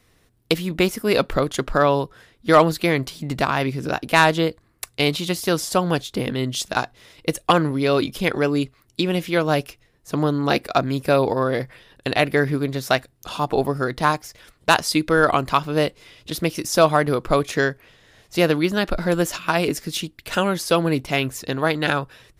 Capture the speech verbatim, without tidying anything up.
If you basically approach a Pearl, you're almost guaranteed to die because of that gadget. And she just deals so much damage that it's unreal. You can't really, even if you're like someone like a Miko or an Edgar who can just like hop over her attacks, that super on top of it just makes it so hard to approach her. So yeah, the reason I put her this high is because she counters so many tanks, and right now